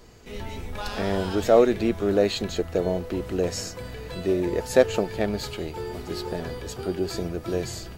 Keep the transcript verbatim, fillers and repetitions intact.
And without a deep relationship there won't be bliss. The exceptional chemistry of this band is producing the bliss.